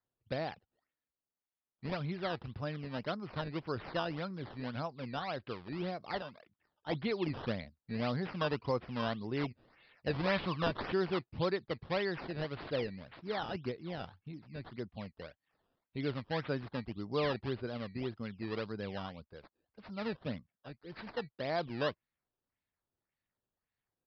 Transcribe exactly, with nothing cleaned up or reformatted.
bad. You know, he's all complaining, like, I'm just trying to go for a Cy Young this year and help me now after rehab. I don't I get what he's saying. You know, here's some other quotes from around the league. As the Nationals' Max Scherzer put it, the players should have a say in this. Yeah, I get Yeah, he makes a good point there. He goes, unfortunately, I just don't think we will. It appears that M L B is going to do whatever they want with this. That's another thing. Like, it's just a bad look.